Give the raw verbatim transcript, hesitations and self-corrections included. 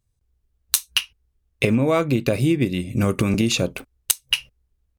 Emwe wagaitaho ibiri notunga ishatu.